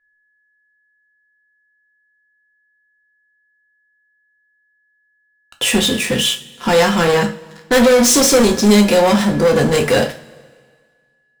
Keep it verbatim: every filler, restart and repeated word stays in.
确实确实，好呀好呀，那就谢谢你今天给我很多的那个